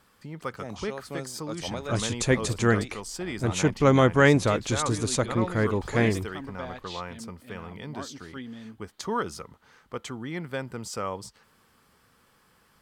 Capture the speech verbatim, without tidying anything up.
seemed like a quick fix solution for I should take to drink, and should blow my brains out just as the second cradle came. Their economic reliance on failing industry with tourism, but to reinvent themselves